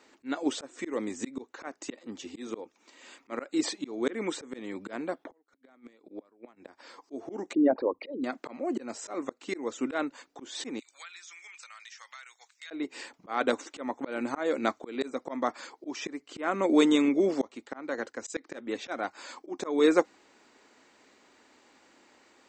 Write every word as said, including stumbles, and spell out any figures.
na usafiri wa mizigo kati ya nchi hizo. Marais Yoweri Museveni Uganda, Paul Kagame wa Rwanda, Uhuru Kenyatta wa Kenya pamoja na Salva Kiir wa Sudan Kusini walizungumza na waandishi wa habari huko Kigali baada ya kufikia makubaliano hayo na kueleza kwamba ushirikiano wenye nguvu wa kikanda katika sekta ya biashara utaweza